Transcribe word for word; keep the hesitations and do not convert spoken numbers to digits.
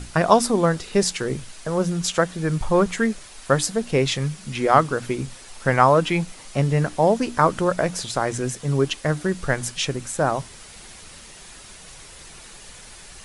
I also learned history and was instructed in poetry, versification, geography, chronology, and in all the outdoor exercises in which every prince should excel.